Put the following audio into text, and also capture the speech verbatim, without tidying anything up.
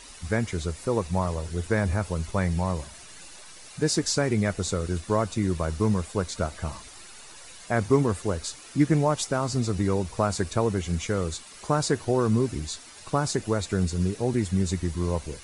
Adventures of Philip Marlowe with Van Heflin playing Marlowe. This exciting episode is brought to you by Boomer Flix dot com. At Boomer Flix, you can watch thousands of the old classic television shows, classic horror movies, classic westerns and the oldies music you grew up with.